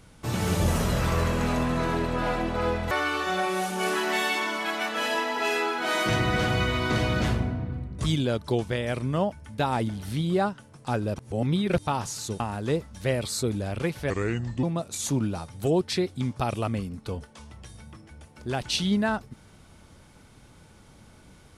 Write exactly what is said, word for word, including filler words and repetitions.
Il governo dà il via al primo passo verso il referendum sulla voce in Parlamento. La Cina